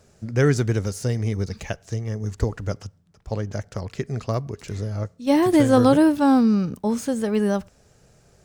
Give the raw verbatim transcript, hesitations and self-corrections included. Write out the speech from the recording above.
There is a bit of a theme here with the cat thing, and we've talked about the, the Polydactyl Kitten Club, which is our... Yeah, there's a lot of um, authors that really love